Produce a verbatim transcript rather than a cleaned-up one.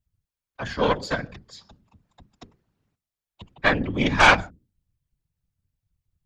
a short circuit. And we have